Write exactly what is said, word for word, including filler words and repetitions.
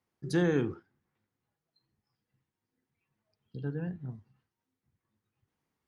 Do. Did I do it? No.